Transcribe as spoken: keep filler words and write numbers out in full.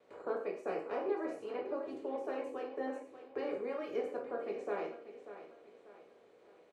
perfect size. I've never seen a pokey tool size like this, but it really is the perfect size.